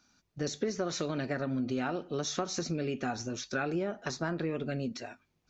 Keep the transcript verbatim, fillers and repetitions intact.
Després de la Segona Guerra Mundial, les forces militars d'Austràlia es van reorganitzar.